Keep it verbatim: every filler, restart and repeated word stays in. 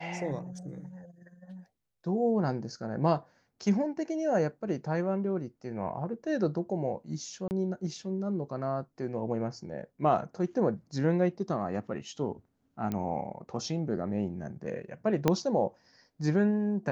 へそうなんですね。え。どうなんですかね。まあ、基本的にはやっぱり台湾料理っていうのは、ある程度どこも一緒にな一緒になんのかなっていうのは思いますね。まあ、といっても自分が行ってたのはやっぱり首都あの、都心部がメインなんで、やっぱりどうしても自分た